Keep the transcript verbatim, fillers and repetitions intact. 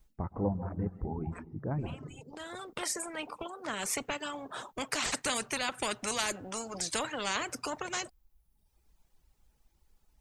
Pra clonar depois. Diga aí. Não, não precisa nem clonar. Você pegar um, um cartão e tirar foto do lado do, dos dois lados, compra na